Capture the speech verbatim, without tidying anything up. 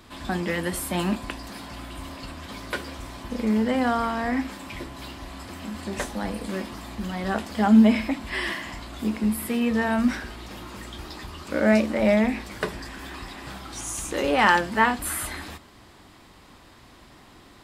under the sink. Here they are. If this light would light up down there, you can see them right there. So yeah, that's